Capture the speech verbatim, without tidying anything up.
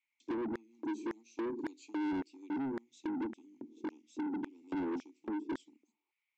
Sur un choc, là-dessus, tirez-le, c'est le but, c'est le but, on mène à chaque fois de toute façon.